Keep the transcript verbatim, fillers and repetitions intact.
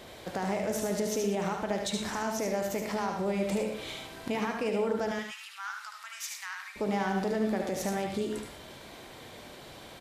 पता है उस वजह से यहाँ पर अच्छे खासे रास्ते खराब हुए थे। यहाँ के रोड बनाने की मांग कंपनी से नागरिकों ने आंदोलन करते समय की।